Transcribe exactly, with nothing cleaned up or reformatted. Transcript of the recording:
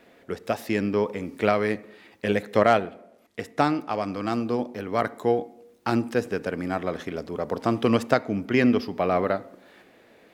lo está haciendo en clave electoral. Están abandonando el barco antes de terminar la legislatura. Por tanto, no está cumpliendo su palabra